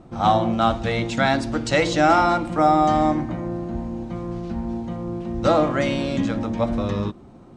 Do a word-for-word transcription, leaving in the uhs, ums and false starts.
I'll not pay transportation from the range of the buffalo.